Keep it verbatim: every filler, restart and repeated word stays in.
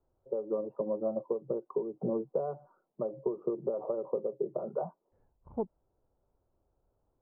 از دانش آموزان خود با کووید نوزده مجبور شد درهای خود را ببندند. خب